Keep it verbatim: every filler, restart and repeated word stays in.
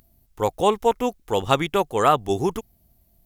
প্ৰকল্পটোক প্ৰভাৱিত কৰা বহুতো